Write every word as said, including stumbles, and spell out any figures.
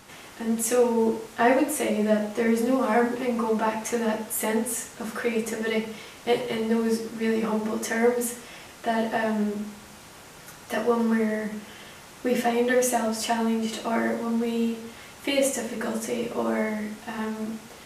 And so I would say that there is no harm in going back to that sense of creativity in, in those really humble terms, that um, that when we're we find ourselves challenged, or when we face difficulty, or um,